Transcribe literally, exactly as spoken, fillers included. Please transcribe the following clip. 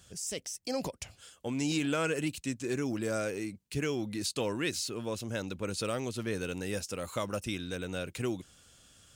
sex inom kort. Om ni gillar riktigt roliga krog-stories och vad som händer på restaurang och så vidare när gästerna sjabblar till eller när krog